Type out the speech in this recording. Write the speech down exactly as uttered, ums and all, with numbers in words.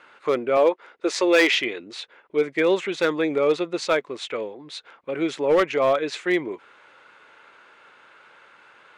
Fundo, the Selacians, with gills resembling those of the cyclostomes, but whose lower jaw is free-moving.